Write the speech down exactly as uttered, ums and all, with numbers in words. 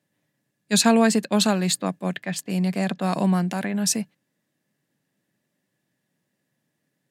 Jos haluaisit osallistua podcastiin ja kertoa oman tarinasi,